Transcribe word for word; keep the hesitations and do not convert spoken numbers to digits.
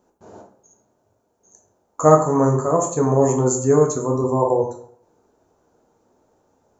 как в майнкрафте можно сделать водоворот